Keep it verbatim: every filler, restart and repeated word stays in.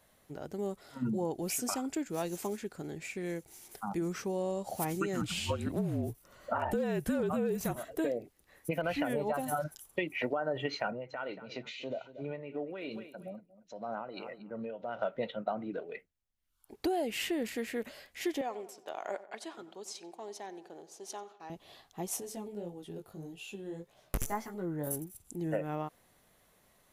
的。那么我我思乡最主要一个方式可能是，比如说怀念食物，对，特别特别想，对。你可能想念家乡，最直观的是想念家里那些吃的，因为那个味你可能走到哪里你都没有办法变成当地的味。对，是是是是这样子的，而而且很多情况下，你可能思乡还还思乡的，我觉得可能是家乡的人，你明白吗？